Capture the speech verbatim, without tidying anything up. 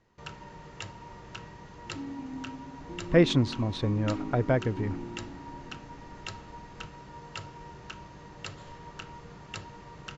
Patience, Monseigneur, I beg of you.